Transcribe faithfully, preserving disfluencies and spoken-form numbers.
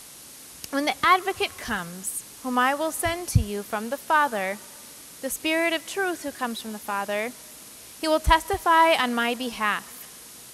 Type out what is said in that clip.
When the Advocate comes, whom I will send to you from the Father, the Spirit of truth who comes from the Father, he will testify on my behalf.